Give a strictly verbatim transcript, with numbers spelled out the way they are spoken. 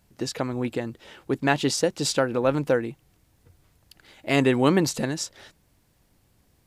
this coming weekend, with matches set to start at eleven thirty. And in women's tennis,